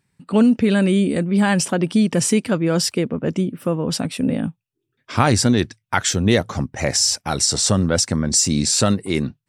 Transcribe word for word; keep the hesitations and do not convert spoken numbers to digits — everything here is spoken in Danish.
grundpillerne i, at vi har en strategi, der sikrer, at vi også skaber værdi for vores aktionærer. Har I sådan et aktionærkompas, altså sådan, hvad skal man sige, sådan en